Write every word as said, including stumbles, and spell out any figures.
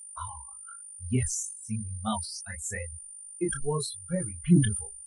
Ah, yes, Silly Mouse, I said. It was very beautiful.